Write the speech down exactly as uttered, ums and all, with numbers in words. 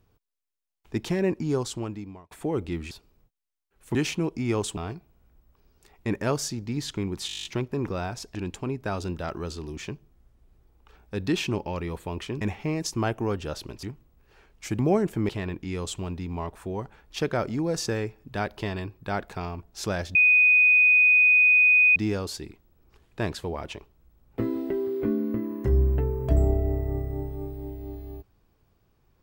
The Canon E O S one D Mark four gives you traditional E O S nine, an L C D screen with strengthened glass at twenty thousand dot resolution, additional audio function, enhanced micro adjustments. For more information on Canon E O S one D Mark four, check out U S A dot canon dot com slash D L C. Thanks for watching.